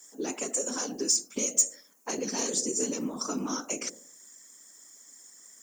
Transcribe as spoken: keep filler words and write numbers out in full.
La cathédrale de Split, agrège des éléments romans et